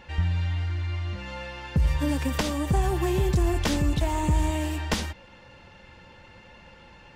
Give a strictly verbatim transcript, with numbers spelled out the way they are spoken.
Looking through the window today.